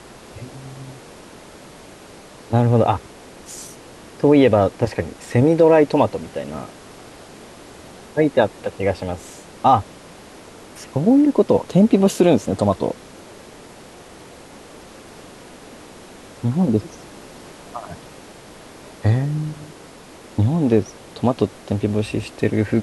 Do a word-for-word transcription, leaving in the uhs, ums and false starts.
なるほど。あ、そういえば確かにセミドライトマトみたいな書いてあった気がします。あ、そういうこと。天日干しするんですね、トマト。日本です。はい。えー、日本でトマト天日干ししてる風